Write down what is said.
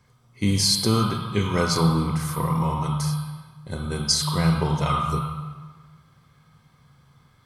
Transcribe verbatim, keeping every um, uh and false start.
He stood irresolute for a moment, and then scrambled out of the